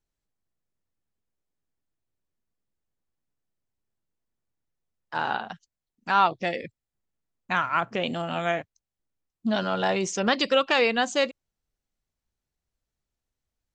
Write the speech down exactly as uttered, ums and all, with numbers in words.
Ah, ah, ok. Ah, ok, no, no la, no, no la he visto. Además, yo creo que había una serie.